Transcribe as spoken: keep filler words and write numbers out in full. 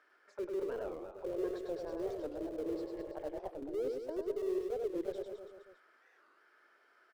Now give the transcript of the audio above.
Numéro, podem expressar el nostre compromís a fer la vida feminista i denunciar els diversos